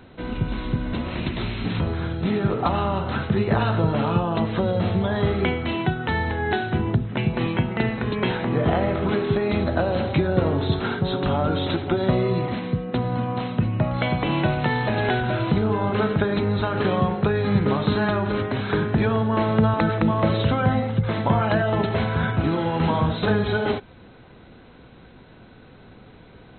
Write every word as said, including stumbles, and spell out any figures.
You are the other half of me. You're everything a girl's supposed to be. You're the things I can't be myself. You're my life, my strength, my health. You're my sense of